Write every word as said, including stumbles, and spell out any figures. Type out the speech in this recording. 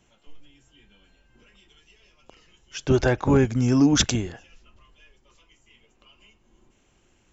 что такое гнилушки